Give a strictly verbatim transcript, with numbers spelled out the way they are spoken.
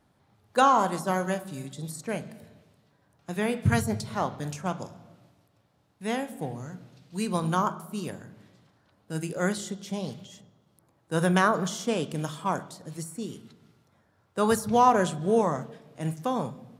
God is our refuge and strength, a very present help in trouble. Therefore, we will not fear, though the earth should change, though the mountains shake in the heart of the sea, though its waters roar and foam